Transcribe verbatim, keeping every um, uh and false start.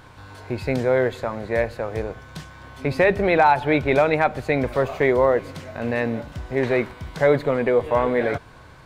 He sings Irish songs, yeah, so he'll... He said to me last week he'll only have to sing the first three words, and then he was like, crowd's going to do it for me. Like.